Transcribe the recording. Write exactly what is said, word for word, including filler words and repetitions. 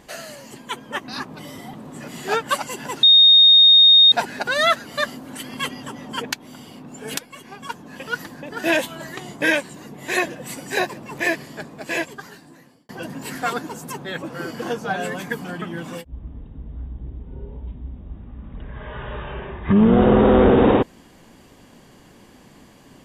That was terrible. That's I like thirty years old.